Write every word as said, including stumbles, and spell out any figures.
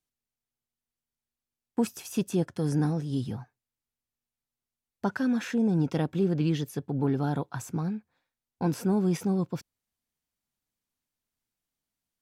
Пусть все те, кто знал ее. Пока машина неторопливо движется по бульвару Осман, он снова и снова повторяет.